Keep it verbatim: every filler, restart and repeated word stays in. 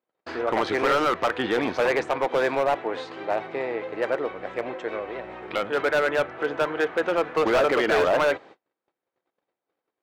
Como si fueran al Parque Jennings. Parece que está un poco de moda, pues la verdad es que quería verlo, porque hacía mucho y no lo veía. Claro. Yo venía a presentar mis respetos a todos. Cuidado que viene ahora, ¿eh?